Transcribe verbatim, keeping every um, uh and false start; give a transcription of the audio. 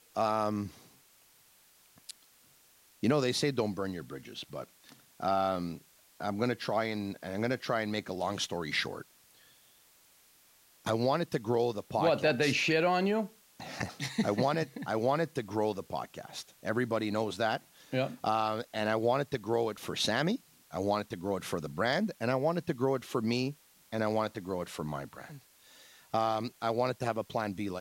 Um, you know, they say don't burn your bridges, but um, I'm going to try and I'm going to try and make a long story short. I wanted to grow the podcast. What, that they shit on you? I wanted I wanted to grow the podcast. Everybody knows that. Yeah. Uh, and I wanted to grow it for Sammy. I wanted to grow it for the brand, and I wanted to grow it for me, and I wanted to grow it for my brand. Um, I wanted to have a plan B like